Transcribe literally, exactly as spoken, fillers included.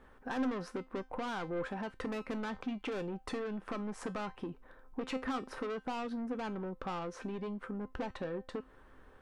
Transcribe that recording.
Animals that require water have to make a nightly journey to and from the sabaki, which accounts for the thousands of animal paths leading from the plateau to